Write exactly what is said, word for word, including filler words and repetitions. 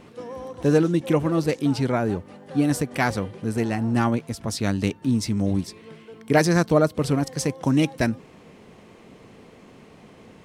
Desde los micrófonos de INSI Radio y en este caso desde la nave espacial de INSI Movies. Gracias a todas las personas que se conectan